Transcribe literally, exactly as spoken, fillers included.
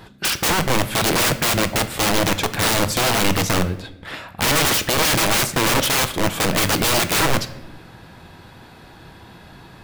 Spuren für die Erdbebenopfer in der Türkei und Syrien gesammelt. Einige Spieler der ersten Mannschaft und von R B E bekannt